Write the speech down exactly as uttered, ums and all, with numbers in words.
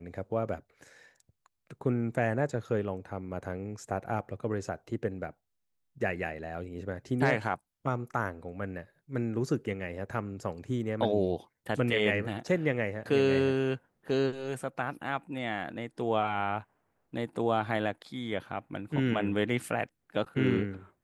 นะครับว่าแบบคุณแฟร์น่าจะเคยลองทำมาทั้งสตาร์ทอัพแล้วก็บริษัทที่เป็นแบบใหญ่ๆแล้วอย่างนี้ใช่ไหมที่เนี้ยความต่างของมันเนี่ยมันรู้สึกยังไงฮะทำสองที่เนี้ยมันมันยังไงเช่นยังไงฮะคือคือสตาร์ทอัพเนี่ยในตัวในตัวไฮรักคีอะครับมันมัน very flat ก็คือ